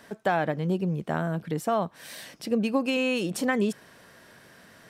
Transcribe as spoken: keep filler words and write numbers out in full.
다라는 얘기입니다. 그래서 지금 미국이 지난